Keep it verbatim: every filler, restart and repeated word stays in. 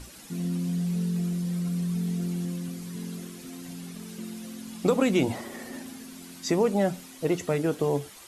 Добрый день! Сегодня речь пойдет о